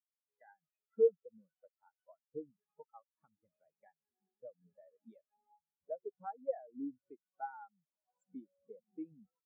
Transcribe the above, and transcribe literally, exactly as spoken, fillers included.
การเพิ่มจำนวนประชากรพึ่งพวกเขาทำอย่างไรกันเรามีรายละเอียดแล้วสุดท้ายอย่าลืมติดตาม Speed Dating